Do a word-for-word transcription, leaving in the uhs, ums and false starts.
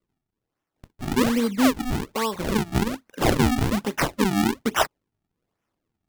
Les deux hors